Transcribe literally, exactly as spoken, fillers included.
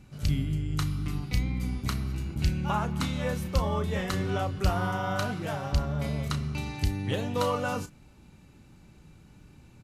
Aquí, aquí estoy en la playa, viendo las